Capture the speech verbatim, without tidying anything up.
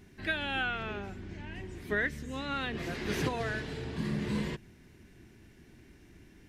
First one. That's the score.